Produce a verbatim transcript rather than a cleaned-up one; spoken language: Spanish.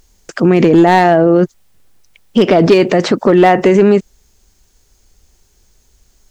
comer helados, que galletas, chocolates y mis